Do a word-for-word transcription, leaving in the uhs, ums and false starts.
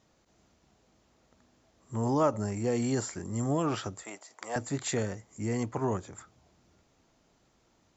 ну ладно я если не можешь ответить не отвечай я не против